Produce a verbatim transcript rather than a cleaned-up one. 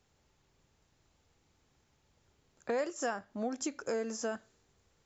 эльза мультик эльза